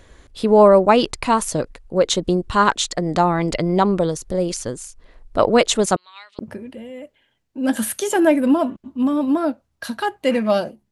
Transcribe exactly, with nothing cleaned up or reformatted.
He wore a white cassock, which had been patched and darned in numberless places, but which was a marvel. グレー。なんか好きじゃないけど、まあ、まあ、まあ、かかってれば